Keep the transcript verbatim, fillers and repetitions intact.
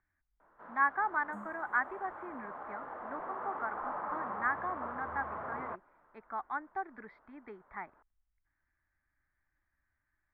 ନାଗାମାନଙ୍କର ଆଦିବାସୀ ନୃତ୍ୟ ଲୋକଙ୍କ ଗର୍ଭସ୍ଥ ନାଗା ମୌନତା ବିଷୟରେ ଏକ ଅନ୍ତର୍ଦୃଷ୍ଟି ଦେଇଥାଏ।